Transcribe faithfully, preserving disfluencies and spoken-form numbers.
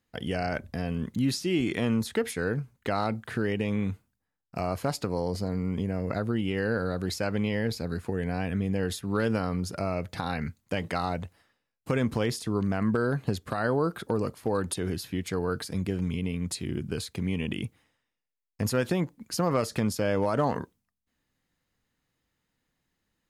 yet. And you see in Scripture, God creating uh, festivals, and, you know, every year or every seven years, every forty-nine, I mean, there's rhythms of time that God put in place to remember his prior works or look forward to his future works and give meaning to this community. And so I think some of us can say, well, I don't